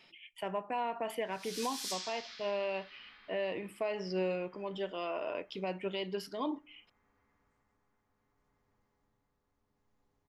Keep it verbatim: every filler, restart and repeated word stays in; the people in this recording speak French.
Ça va pas passer rapidement, ça va pas être euh, euh, une phase, euh, comment dire, euh, qui va durer deux secondes.